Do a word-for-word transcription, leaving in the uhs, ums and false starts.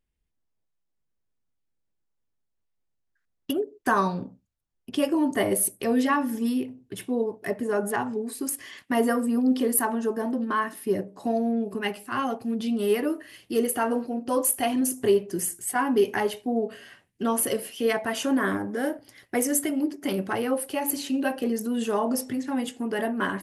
Então, o que acontece? Eu já vi, tipo, episódios avulsos, mas eu vi um que eles estavam jogando máfia com, como é que fala? Com dinheiro, e eles estavam com todos ternos pretos, sabe? Aí, tipo, nossa, eu fiquei apaixonada, mas isso tem muito tempo. Aí eu fiquei assistindo aqueles dos jogos, principalmente quando era máfia.